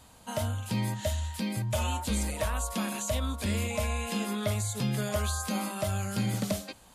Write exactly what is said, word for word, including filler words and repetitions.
Y tú serás para siempre mi superstar.